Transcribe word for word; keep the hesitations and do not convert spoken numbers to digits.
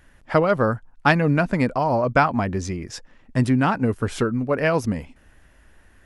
However, I know nothing at all about my disease, and do not know for certain what ails me.